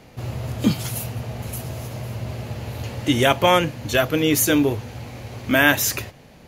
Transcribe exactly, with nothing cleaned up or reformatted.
Ippon, Japanese symbol, mask.